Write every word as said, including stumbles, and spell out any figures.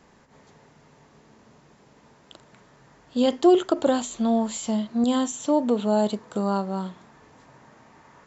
я только проснулся не особо варит голова